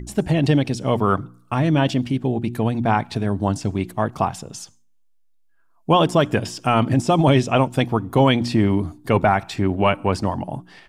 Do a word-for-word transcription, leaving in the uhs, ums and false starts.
Once the pandemic is over, I imagine people will be going back to their once-a-week art classes. Well, it's like this. Um, in some ways, I don't think we're going to go back to what was normal.